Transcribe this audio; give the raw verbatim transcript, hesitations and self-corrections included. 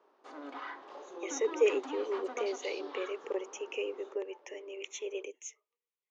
yasabye igihugu guteza imbere politiki y'ibigo bito n'ibiciriritse